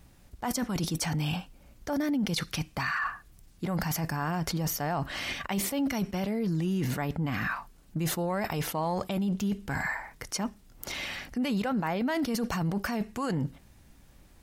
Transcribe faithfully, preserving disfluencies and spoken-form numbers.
빠져버리기 전에 떠나는 게 좋겠다. 이런 가사가 들렸어요. I think I better leave right now before I fall any deeper. 그쵸? 근데 이런 말만 계속 반복할 뿐